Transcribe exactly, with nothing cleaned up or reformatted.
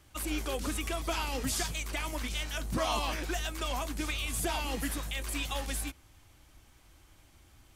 Go, cause he can bow. We shut it down when we enter pro. Let them know how we do it in South. We took F C overseas.